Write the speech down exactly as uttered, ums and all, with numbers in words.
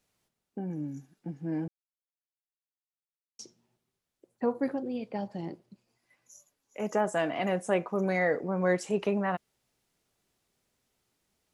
Mm, mhm. So frequently it doesn't. It doesn't, and it's like when we're when we're taking that